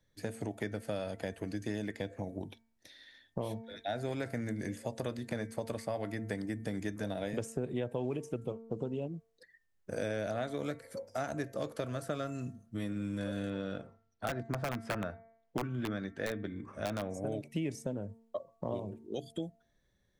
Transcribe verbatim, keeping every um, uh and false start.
سافر وكده، فكانت والدتي هي اللي كانت موجودة. اه. عايز اقول لك ان الفترة دي كانت فترة صعبة جدا جدا جدا عليا. بس هي طولت للدرجة دي يعني؟ آه، انا عايز اقول لك قعدت اكتر مثلا من آه، قعدت مثلا سنة. كل ما نتقابل انا سنة وهو كتير، سنة. اه. واخته